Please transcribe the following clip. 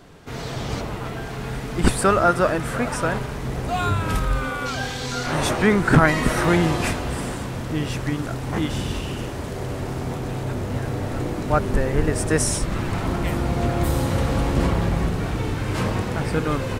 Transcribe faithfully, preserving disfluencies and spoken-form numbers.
Ich soll also ein Freak sein? Ich bin kein Freak. Ich bin ich. What the hell is this? Also nun.